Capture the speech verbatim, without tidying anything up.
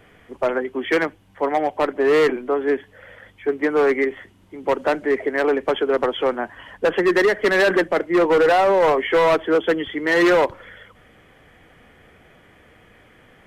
para las discusiones formamos parte de él, entonces yo entiendo de que es importante generarle el espacio a otra persona. La Secretaría General del Partido Colorado, yo hace dos años y medio